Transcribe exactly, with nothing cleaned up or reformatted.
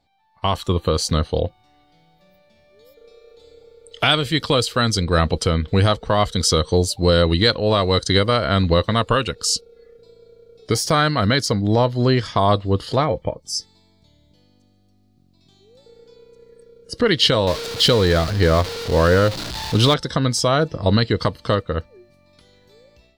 after the first snowfall. I have a few close friends in Grampleton. We have crafting circles where we get all our work together and work on our projects. This time I made some lovely hardwood flower pots. It's pretty chill, chilly out here, Wario. Would you like to come inside? I'll make you a cup of cocoa.